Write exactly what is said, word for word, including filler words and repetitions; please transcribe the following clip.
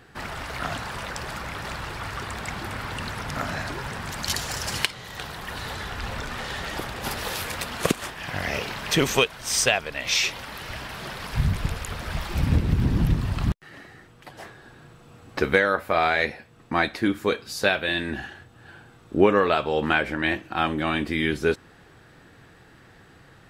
All right, two foot seven-ish. To verify my two foot seven water level measurement, I'm going to use this